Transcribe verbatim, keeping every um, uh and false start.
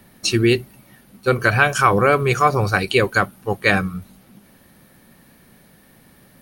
ชีวิตจนกระทั่งเขาเริ่มมีข้อสงสัยเกี่ยวกับโปรแกรม